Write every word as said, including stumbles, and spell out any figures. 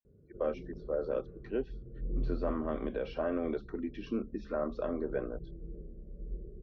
die beispielsweise als Begriff im Zusammenhang mit Erscheinungen des politischen Islams angewendet.